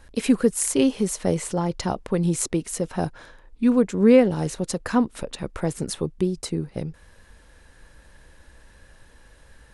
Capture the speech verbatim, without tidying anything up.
If you could see his face light up when he speaks of her, you would realize what a comfort her presence would be to him.